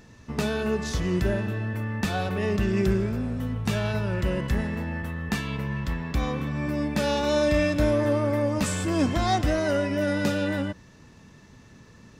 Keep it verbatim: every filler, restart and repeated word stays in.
街で雨に打たれてお前の素肌が